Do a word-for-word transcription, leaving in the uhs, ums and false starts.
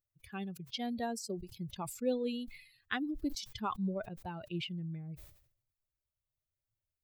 kind of agenda so we can talk freely. I'm hoping to talk more about Asian American